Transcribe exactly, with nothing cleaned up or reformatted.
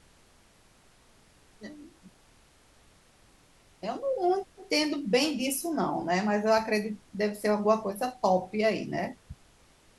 Eu não entendo bem disso não, né? Mas eu acredito que deve ser alguma coisa top aí, né?